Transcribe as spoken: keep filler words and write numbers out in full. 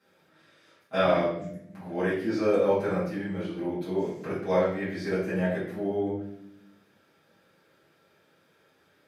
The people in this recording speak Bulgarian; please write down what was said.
А, говорейки за алтернативи, между другото, предполагам, вие визирате някакво